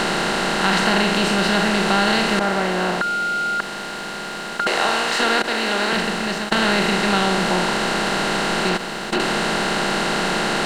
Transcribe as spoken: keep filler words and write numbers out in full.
Ah, está riquísimo, se lo hace mi padre, qué barbaridad. Aún se lo voy a pedir, lo voy a ver este fin de semana, le voy a decir que me haga un poco.